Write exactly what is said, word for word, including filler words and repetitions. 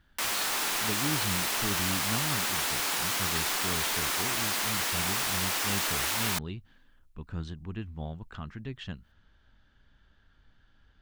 The reason for the non-existence of a square circle is independent in its nature, namely, because it would involve a contradiction.